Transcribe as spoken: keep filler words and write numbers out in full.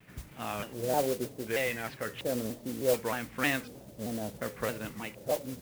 Uh, we have with us today NASCAR Chairman and C E O Brian France and NASCAR President Mike Helton.